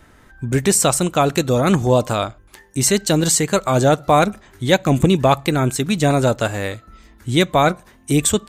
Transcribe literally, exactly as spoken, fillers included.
British शासनकाल के दौरान हुआ था। इसे चंद्रशेखर आज़ाद पार्क या कंपनी बाग के नाम से भी जाना जाता है। ये पार्क एक सौ